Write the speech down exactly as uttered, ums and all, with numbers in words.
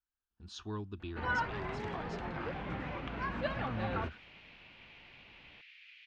and swirled the beer in his hands to buy some time. I don't remember